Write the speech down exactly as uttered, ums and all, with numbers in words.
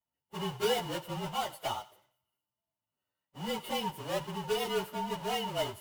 to be dead, that's when your heart stops. And then it changes to that to be dead is when your brain waves